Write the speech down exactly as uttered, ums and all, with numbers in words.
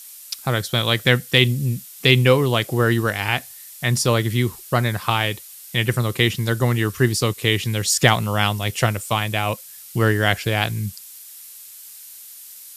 how to explain it? Like they they they know like where you were at, and so like if you run and hide in a different location, they're going to your previous location. They're scouting around, like trying to find out where you're actually at. And